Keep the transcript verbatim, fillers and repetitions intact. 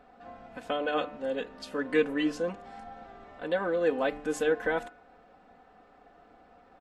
I found out that it's for good reason. I never really liked this aircraft.